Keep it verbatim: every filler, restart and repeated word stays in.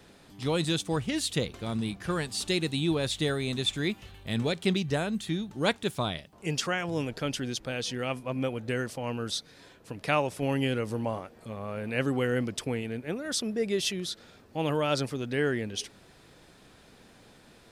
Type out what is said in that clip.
joins us for his take on the current state of the U S dairy industry and what can be done to rectify it. In traveling the country this past year, I've, I've met with dairy farmers from California to Vermont uh, and everywhere in between. And, and there are some big issues on the horizon for the dairy industry.